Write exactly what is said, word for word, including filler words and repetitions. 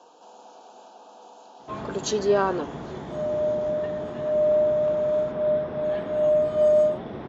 включи диана